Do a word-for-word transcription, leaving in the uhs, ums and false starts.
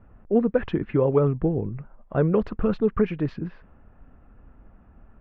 All the better if you are well born. I am not a person of prejudices.